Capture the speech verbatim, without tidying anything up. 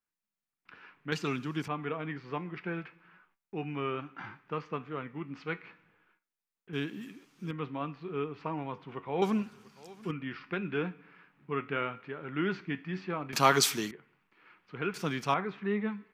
Mechtel und Judith haben wieder einiges zusammengestellt, um äh, das dann für einen guten Zweck, äh, nehmen wir es mal an, äh, sagen wir mal, zu verkaufen. Und die Spende oder der, der Erlös geht dieses Jahr an die Tagespflege. Zur Hälfte an die Tagespflege